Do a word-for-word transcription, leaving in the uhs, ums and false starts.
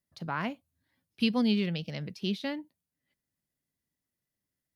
to buy. People need you to make an invitation.